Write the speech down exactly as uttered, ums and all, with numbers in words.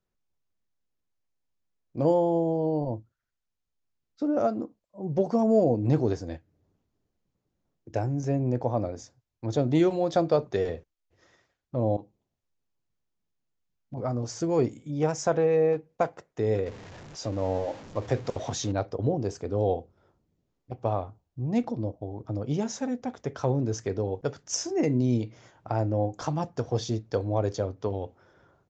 ああ。それはあの、僕はもう猫ですね。断然猫派なんです。もちろん理由もちゃんとあって、あの、僕あの、すごい癒されたくて、その、まあペット欲しいなと思うんですけど、やっぱ猫の方、あの、癒されたくて買うんですけど、やっぱ常に、あの、構ってほしいって思われちゃうと、